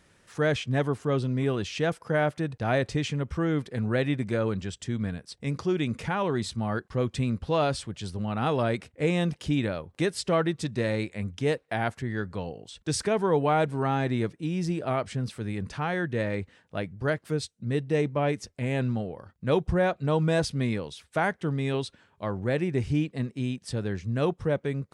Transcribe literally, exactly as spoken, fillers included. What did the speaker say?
Fresh, never-frozen meal is chef-crafted, dietitian-approved, and ready to go in just two minutes, including Calorie Smart, Protein Plus, which is the one I like, and Keto. Get started today and get after your goals. Discover a wide variety of easy options for the entire day, like breakfast, midday bites, and more. No prep, no mess meals. Factor meals are ready to heat and eat, so there's no prepping,